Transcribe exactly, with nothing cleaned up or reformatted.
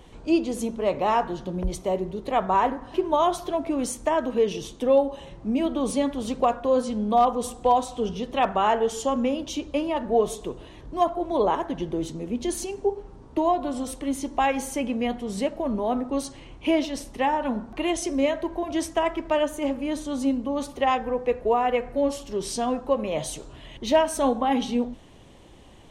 e desempregados do Ministério do Trabalho, que mostram que o Estado registrou mil duzentos e quatorze novos postos de trabalho somente em agosto. No acumulado de dois mil e vinte e cinco, todos os principais segmentos econômicos registraram crescimento, com destaque para serviços, indústria, agropecuária, construção e comércio. Já são mais de